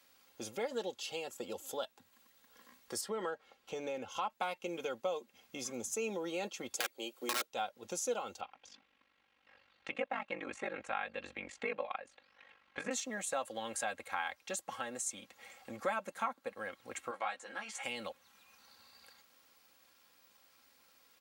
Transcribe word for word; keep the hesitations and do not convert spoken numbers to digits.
there's very little chance that you'll flip. The swimmer can then hop back into their boat using the same re-entry technique we looked at with the sit-on tops. To get back into a sit-inside that is being stabilized, position yourself alongside the kayak just behind the seat and grab the cockpit rim, which provides a nice handle.